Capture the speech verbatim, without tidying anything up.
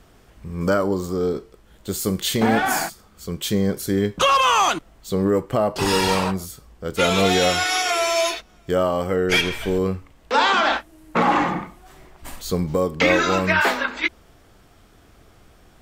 And that was uh, just some chants, some chants here. Come on! Some real popular ones that I know y'all y'all heard before. Some bugged out ones.